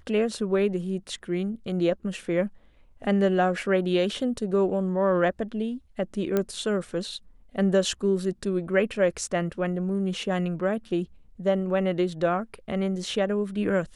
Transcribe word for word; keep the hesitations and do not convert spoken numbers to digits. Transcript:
clears away the heat screen in the atmosphere and allows radiation to go on more rapidly at the Earth's surface, and thus cools it to a greater extent when the moon is shining brightly than when it is dark and in the shadow of the Earth.